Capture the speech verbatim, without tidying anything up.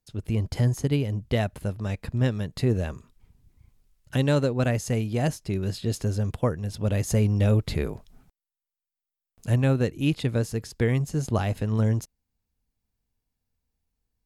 with the intensity and depth of my commitment to them. I know that what I say yes to is just as important as what I say no to. I know that each of us experiences life and learns